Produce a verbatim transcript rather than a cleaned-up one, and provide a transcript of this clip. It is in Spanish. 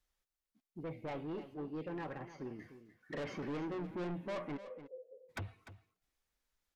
Desde allí huyeron a Brasil, residiendo un tiempo en